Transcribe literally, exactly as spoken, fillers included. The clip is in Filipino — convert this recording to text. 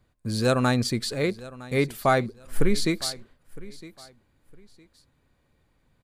zero nine six eight, eight five three six